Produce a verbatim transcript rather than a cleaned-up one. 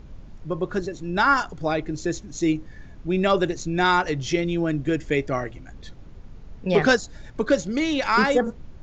But because it's not applied consistency, we know that it's not a genuine good faith argument. Yeah. Because because me, I